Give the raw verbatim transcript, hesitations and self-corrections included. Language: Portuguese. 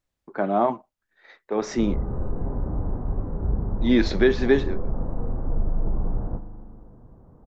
o canal. Então, assim, isso, veja, veja.